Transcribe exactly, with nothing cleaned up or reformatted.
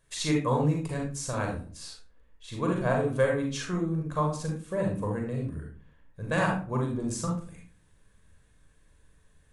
If she had only kept silence, she would have had a very true and constant friend for her neighbor, and that would have been something.